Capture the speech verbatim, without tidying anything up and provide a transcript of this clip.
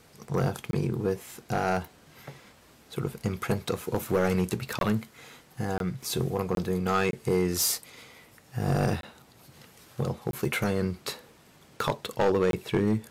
left me with a sort of imprint of, of where I need to be cutting. Um, so what I'm going to do now is, uh, well, hopefully try and cut all the way through